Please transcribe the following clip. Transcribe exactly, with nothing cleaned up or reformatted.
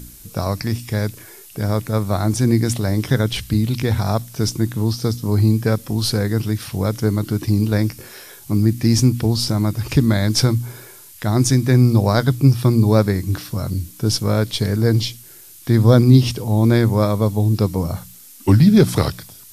Tauglichkeit. Der hat ein wahnsinniges Lenkradspiel gehabt, dass du nicht gewusst hast, wohin der Bus eigentlich fährt, wenn man dorthin lenkt. Und mit diesem Bus sind wir dann gemeinsam ganz in den Norden von Norwegen gefahren. Das war eine Challenge, die war nicht ohne, war aber wunderbar. Olivia fragt,